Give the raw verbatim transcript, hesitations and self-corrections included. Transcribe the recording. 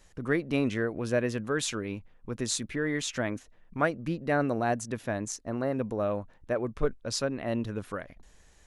The great danger was that his adversary, with his superior strength, might beat down the lad's defense and land a blow that would put a sudden end to the fray.